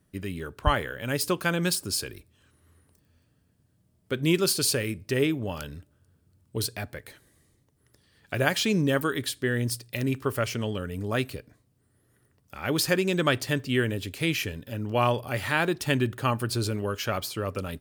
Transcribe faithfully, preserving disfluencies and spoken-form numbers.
the year prior, and I still kind of miss the city. But needless to say, day one was epic. I'd actually never experienced any professional learning like it. I was heading into my tenth year in education, and while I had attended conferences and workshops throughout the